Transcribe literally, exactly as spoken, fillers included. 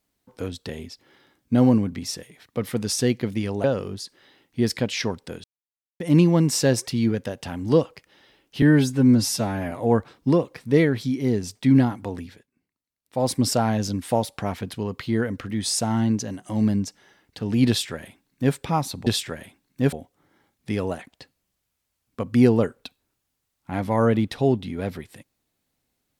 those days, no one would be saved. But for the sake of the elect, he has cut short those. If anyone says to you at that time, look, here's the Messiah, or look, there he is, do not believe it. False messiahs and false prophets will appear and produce signs and omens to lead astray, if possible, astray, if the elect. But be alert. I have already told you everything.